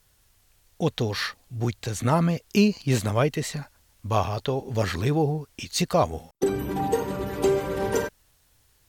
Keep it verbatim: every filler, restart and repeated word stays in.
Отож, будьте з нами і дізнавайтеся багато важливого і цікавого.